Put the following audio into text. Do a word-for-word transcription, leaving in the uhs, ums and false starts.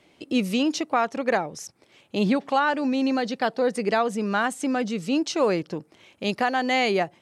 e vinte e quatro graus. Em Rio Claro, mínima de quatorze graus e máxima de vinte e oito. Em Cananéia,